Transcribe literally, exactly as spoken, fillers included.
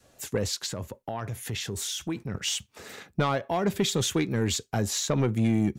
risks of artificial sweeteners. Now, artificial sweeteners, as some of you